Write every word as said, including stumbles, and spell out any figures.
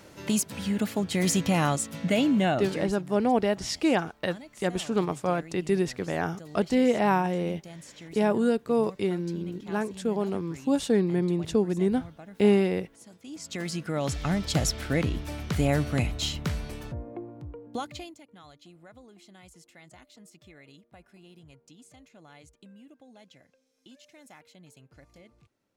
These beautiful Jersey cows, they know. Det, altså, hvornår det er, det sker, at jeg beslutter mig for, at det er det, det skal være. Og det er, øh, jeg er ude at gå en lang tur rundt om Furesøen med mine to veninder. Øh, so these Jersey girls aren't just pretty, they're rich. Blockchain technology revolutionizes transaction security by creating a decentralized, immutable ledger. Each transaction is encrypted,